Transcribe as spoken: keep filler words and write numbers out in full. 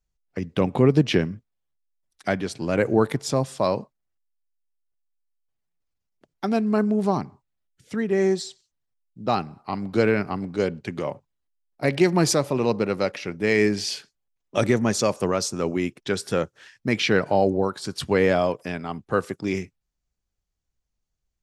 I don't go to the gym. I just let it work itself out. And then I move on. Three days, done. I'm good. I'm good to go. I give myself a little bit of extra days. I'll give myself the rest of the week just to make sure it all works its way out and I'm perfectly